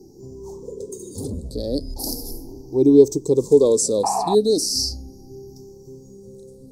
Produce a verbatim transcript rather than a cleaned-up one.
Okay. Where do we have to catapult ourselves? Here it is.